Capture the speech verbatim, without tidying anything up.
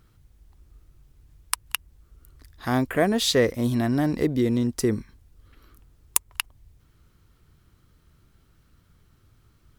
Hankra no hyɛ ahinanan ebien ntam.